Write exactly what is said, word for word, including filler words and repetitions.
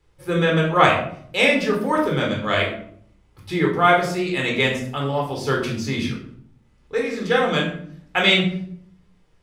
the Amendment right and your Fourth Amendment right to your privacy and against unlawful search and seizure. Ladies and gentlemen, I mean,